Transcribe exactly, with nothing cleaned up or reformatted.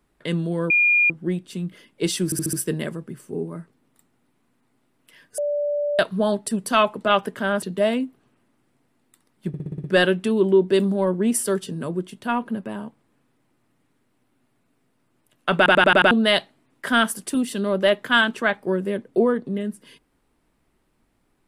and more reaching issues than ever before. So want to talk about the concept today? You better do a little bit more research and know what you're talking about. About, about, about that constitution or that contract or that ordinance